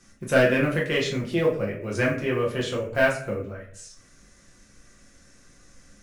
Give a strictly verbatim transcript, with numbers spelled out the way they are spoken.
Its identification keel plate was empty of official passcode lights.